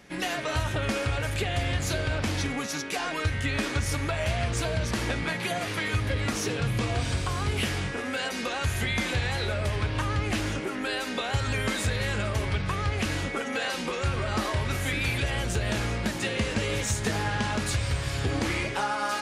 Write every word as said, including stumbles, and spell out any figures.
Never heard of cancer. She wishes God would give us some answers and make her feel beautiful. I remember feeling low, and I remember losing hope, and I remember all the feelings and the day they stopped. We are